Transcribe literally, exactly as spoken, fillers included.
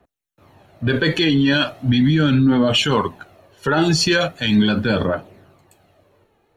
De pequeña vivió en Nueva York, Francia e Inglaterra.